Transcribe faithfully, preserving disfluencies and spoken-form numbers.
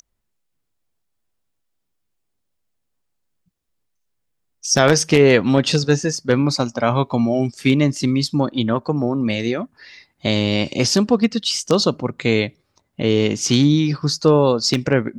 Sabes que muchas veces vemos al trabajo como un fin en sí mismo y no como un medio. Eh, es un poquito chistoso porque eh, sí, justo siempre